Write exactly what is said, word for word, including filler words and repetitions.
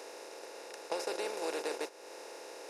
Außerdem wurde der